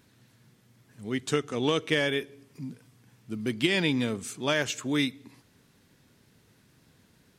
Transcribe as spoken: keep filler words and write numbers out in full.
We took a look at it the beginning of last week.